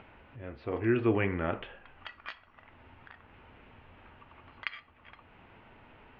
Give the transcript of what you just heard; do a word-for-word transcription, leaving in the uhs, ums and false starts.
And so here's the wing nut.